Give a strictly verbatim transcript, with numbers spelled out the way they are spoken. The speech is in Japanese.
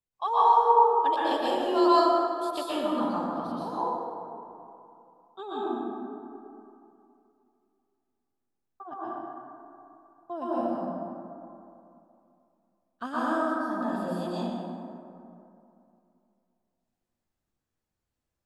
ああ、あれ、え、営業はしてこなかったんですか？うん。はい。はいはいはい。ああ、そうなんですね。